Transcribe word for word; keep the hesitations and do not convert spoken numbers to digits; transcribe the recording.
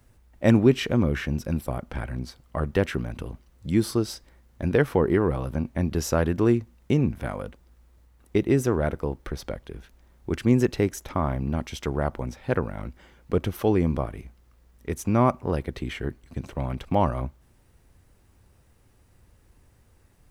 and which emotions and thought patterns are detrimental, useless, and therefore irrelevant and decidedly invalid. It is a radical perspective, which means it takes time not just to wrap one's head around, but to fully embody. It's not like a t-shirt you can throw on tomorrow.